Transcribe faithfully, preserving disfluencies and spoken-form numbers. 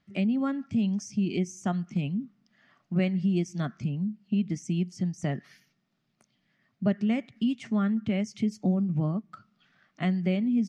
anyone thinks he is something when he is nothing, he deceives himself. But let each one test his own work, and then his